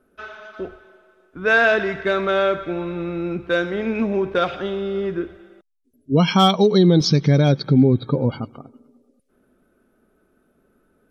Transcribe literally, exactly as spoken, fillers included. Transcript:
ذلك ما كنت منه تحيد وحا أؤمن سكرات كموت كأو حقا